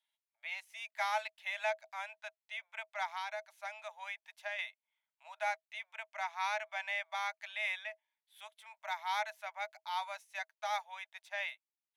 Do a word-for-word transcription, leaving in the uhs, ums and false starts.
बेसी काल खेलक अंत तीव्र प्रहारक संग होइत छै, मुदा तीव्र प्रहार बनयबाक लेल सूक्ष्म प्रहार सभक आवश्यकता होइत छै।